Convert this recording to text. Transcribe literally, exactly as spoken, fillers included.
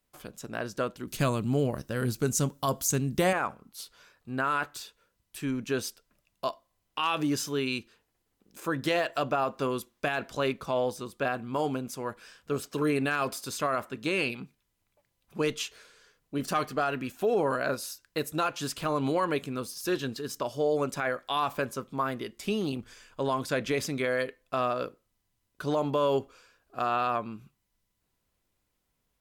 and that is done through Kellen Moore. There has been some ups and downs, not to just uh, obviously forget about those bad play calls, those bad moments, or those three and outs to start off the game, which we've talked about it before, as it's not just Kellen Moore making those decisions, it's the whole entire offensive-minded team alongside Jason Garrett, uh, Colombo, um,